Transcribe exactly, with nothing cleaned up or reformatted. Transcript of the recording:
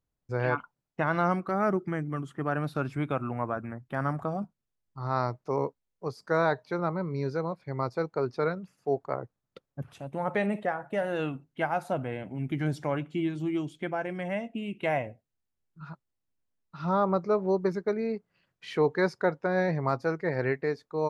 क्या? जहर। क्या नाम कहा? रुक, मैं एक मिनट उसके बारे में सर्च भी कर लूंगा बाद में। क्या नाम कहा? हाँ तो उसका एक्चुअल नाम है museum of Himachal culture and folk art. अच्छा, तो वहाँ पे यानी क्या क्या क्या सब है? उनकी जो हिस्टोरिक चीजें हुई है उसके बारे में है कि क्या है? हाँ मतलब वो बेसिकली शोकेस करता है हिमाचल के हेरिटेज को